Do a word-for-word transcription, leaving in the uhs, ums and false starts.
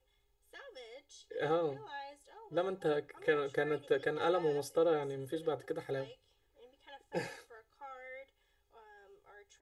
salvage and اه realized, oh لا ما well, انت I'm كان not sure كانت anything كان قلم yet. ومسطرة This يعني is مفيش what بعد it كده looks حلاوة. like. It'd be kind of fun for a card um, or a